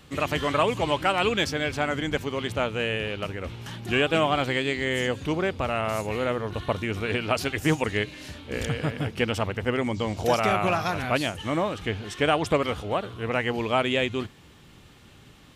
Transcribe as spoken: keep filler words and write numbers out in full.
Rafa y con Raúl, como cada lunes en el Sanedrín de futbolistas del Larguero. Yo ya tengo ganas de que llegue octubre para volver a ver los dos partidos de la selección, porque eh, que nos apetece ver un montón jugar a, a España. No, no, es que, es que da gusto verles jugar. Es verdad que Bulgaria y Turquía